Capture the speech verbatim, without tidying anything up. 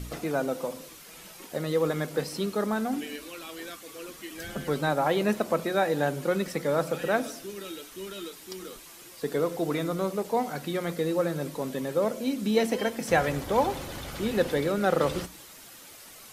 Partida, loco. Ahí me llevo el M P cinco, hermano. Pues nada, ahí en esta partida el Antronic se quedó hasta atrás. Se quedó cubriéndonos, loco. Aquí yo me quedé igual en el contenedor. Y vi a ese crack que se aventó. Y le pegué una rojita.